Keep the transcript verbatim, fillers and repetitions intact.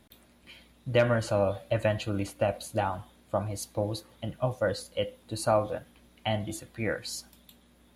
Demersal eventually steps down from his post and offers it to Salvan, and disappears.